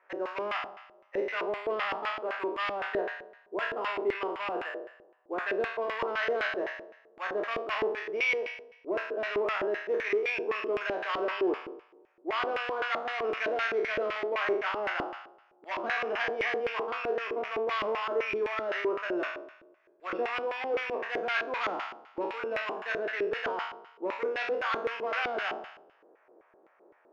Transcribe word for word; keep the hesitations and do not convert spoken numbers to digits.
الله اتقوا الله حق تقاته واسعوا في مرضاته وتدبروا آياته وتفقهوا في الدين واسألوا أهل الذكر إن كنتم لا تعلمون. واعلموا أن خير الكلام كلام الله تعالى وخير الهدي هدي محمد صلى الله عليه وآله وسلم وشر الأمور محدثاتها وكل محدثة بدعة وكل بدعة ضلالة